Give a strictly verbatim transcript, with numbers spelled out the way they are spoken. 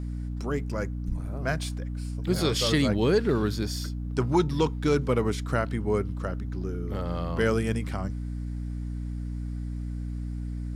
break like wow. matchsticks. Was this a shitty like, wood, or was this? The wood looked good, but it was crappy wood, crappy glue, oh. barely any con.